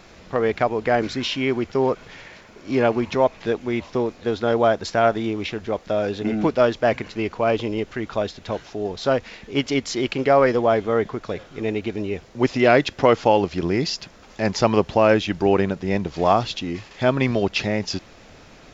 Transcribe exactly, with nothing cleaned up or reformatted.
probably a couple of games this year. We thought, you know, we dropped that. We thought there was no way at the start of the year we should have dropped those, and mm. you put those back into the equation, and you're pretty close to top four. So it, it's it can go either way very quickly in any given year. With the age profile of your list and some of the players you brought in at the end of last year, how many more chances